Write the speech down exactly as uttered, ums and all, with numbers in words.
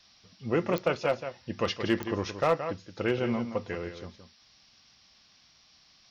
Випростався і пошкріб кружка підстрижену потилицю.